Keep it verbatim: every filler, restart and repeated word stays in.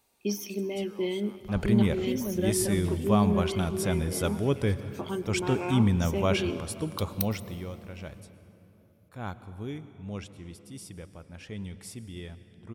Например, если вам важна ценность заботы, то что именно в ваших поступках может ее отражать? Как вы можете вести себя по отношению к себе,